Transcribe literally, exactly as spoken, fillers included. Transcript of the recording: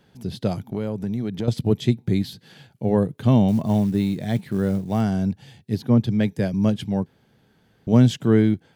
the stock? Well, the new adjustable cheek piece or comb on the Acura line is going to make that much more. One screw